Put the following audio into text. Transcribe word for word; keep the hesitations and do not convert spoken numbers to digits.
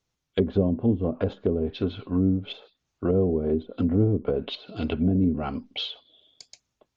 Examples are escalators, roofs, railways and riverbeds, and many ramps.